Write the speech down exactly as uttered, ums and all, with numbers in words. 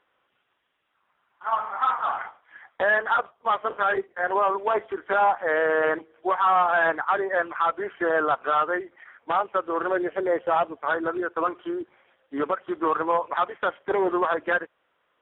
een aad maasan tahay een waa way jirtaa een waxa cali een maxaabiis la qaaday maanta doornimadii xilli ay saacadu tahay laba iyo tobankii iyo barkii doornimo maxaabiistaas tiradoodu waxay gaadhay